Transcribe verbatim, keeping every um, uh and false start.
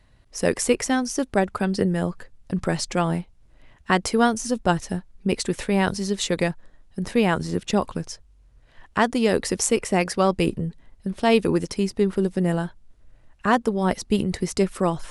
Soak six ounces of breadcrumbs in milk and press dry. Add two ounces of butter mixed with three ounces of sugar and three ounces of chocolate. Add the yolks of six eggs well beaten and flavour with a teaspoonful of vanilla. Add the whites beaten to a stiff froth